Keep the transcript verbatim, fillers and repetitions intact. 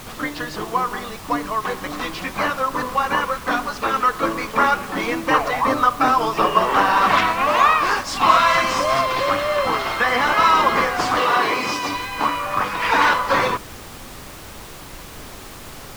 Creatures who are really quite horrific, stitched together with whatever crap was found or could be found, reinvented in the bowels of a lab. Spliced! They have all been spliced! Have they